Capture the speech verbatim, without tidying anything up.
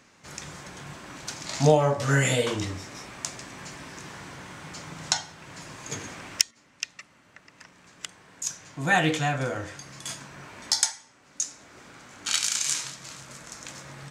More brains. Very clever.